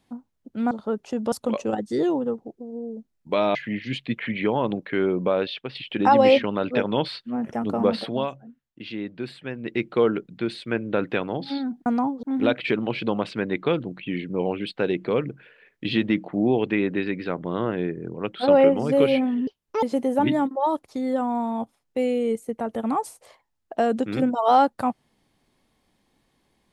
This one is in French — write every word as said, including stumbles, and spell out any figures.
Maître, tu bosses comme Bah, tu as dit ou, ou- bah, je suis juste étudiant, hein, donc euh, bah, je sais pas si je te l'ai Ah dit, mais je ouais, suis en ouais, alternance. ouais, t'es Donc encore en bah, alternance. soit Ouais. j'ai deux semaines école, deux semaines d'alternance. Hmm, ah non? Là, Mhm. actuellement, je suis dans ma semaine école, donc je me rends juste à l'école. J'ai des cours, des, des examens, et voilà, tout Ouais, ouais, simplement. Et quand j'ai je... j'ai des amis Oui. à moi qui ont fait cette alternance euh, depuis le Mhm. Maroc.